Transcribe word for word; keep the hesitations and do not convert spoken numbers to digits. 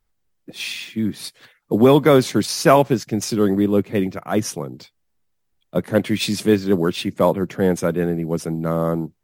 shoes. Will Goes herself is considering relocating to Iceland, a country she's visited where she felt her trans identity was a non